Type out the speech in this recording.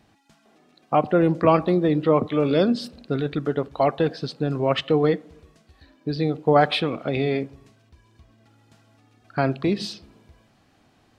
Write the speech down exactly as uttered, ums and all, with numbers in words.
After implanting the intraocular lens, the little bit of cortex is then washed away using a coaxial I A handpiece.